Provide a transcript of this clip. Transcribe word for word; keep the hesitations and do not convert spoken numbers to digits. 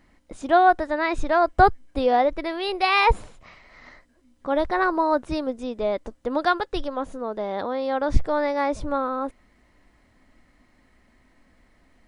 素人じゃない素人って言われてるウィンです。これからもチーム G でとっても頑張っていきますので、応援よろしくお願いします。